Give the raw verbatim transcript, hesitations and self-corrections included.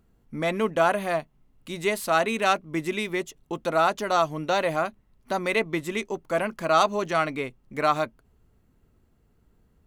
ਮੈਨੂੰ ਡਰ ਹੈ ਕਿ ਜੇ ਸਾਰੀ ਰਾਤ ਬਿਜਲੀ ਵਿੱਚ ਉਤਰਾਅ ਚੜ੍ਹਾਅ ਹੁੰਦਾ ਰਿਹਾ ਤਾਂ ਮੇਰੇ ਬਿਜਲੀ ਉਪਕਰਨ ਖ਼ਰਾਬ ਹੋ ਜਾਣਗੇ ਗ੍ਰਾਹਕ